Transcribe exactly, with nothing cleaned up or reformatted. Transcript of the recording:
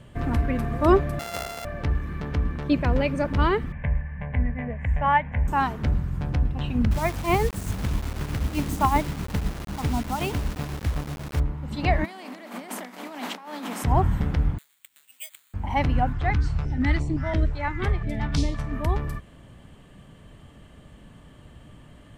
Like we did before. Keep our legs up high. And we're going to go side to side. I'm touching both hands inside of my body. If you get really good at this, or if you want to challenge yourself, you can get a heavy object, a medicine ball if you have one, if you don't have a medicine ball.